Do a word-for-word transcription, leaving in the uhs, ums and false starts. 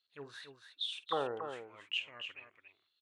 His spurs want sharpening.